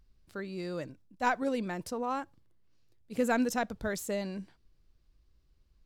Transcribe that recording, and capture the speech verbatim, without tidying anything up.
for you. And that really meant a lot because I'm the type of person,